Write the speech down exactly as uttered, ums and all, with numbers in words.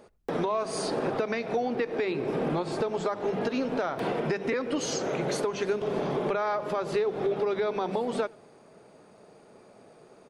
Nós também com o DEPEN, nós estamos lá com trinta detentos que estão chegando para fazer um programa Mãos Abertas.